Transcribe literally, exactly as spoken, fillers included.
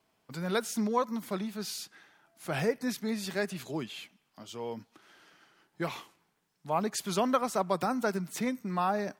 Und in den letzten Monaten verlief es verhältnismäßig relativ ruhig. Also, ja, war nichts Besonderes, aber dann seit dem zehnten Mai